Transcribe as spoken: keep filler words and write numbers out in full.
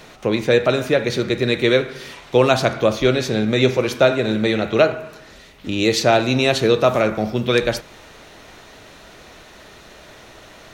provincia de Palencia, que es el que tiene que ver con las actuaciones en el medio forestal y en el medio natural. Y esa línea se dota para el conjunto de Castilla